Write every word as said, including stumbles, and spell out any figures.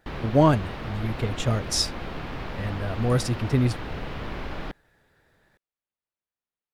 one in the U K charts. And uh, Morrissey continues